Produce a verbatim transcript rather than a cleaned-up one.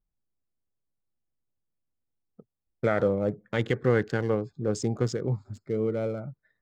Claro, hay, hay que aprovechar los, los cinco segundos que dura la,